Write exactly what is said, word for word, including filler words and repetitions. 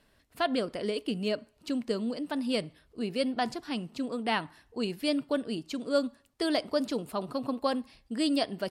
Phát biểu tại lễ kỷ niệm, Trung tướng Nguyễn Văn Hiển, Ủy viên Ban chấp hành Trung ương Đảng, Ủy viên Quân ủy Trung ương, Tư lệnh Quân chủng Phòng không không quân ghi nhận và